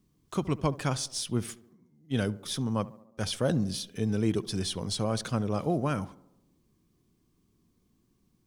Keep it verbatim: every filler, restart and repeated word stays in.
couple of podcasts with, you know, some of my best friends in the lead up to this one. So I was kind of like, oh, wow.